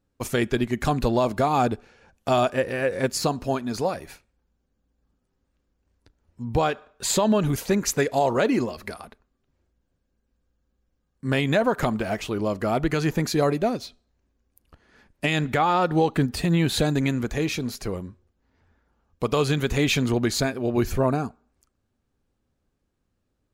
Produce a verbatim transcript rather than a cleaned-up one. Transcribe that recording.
of faith that he could come to love God uh, at, at some point in his life. But someone who thinks they already love God may never come to actually love God because he thinks he already does. And God will continue sending invitations to him, but those invitations will be sent, will be thrown out.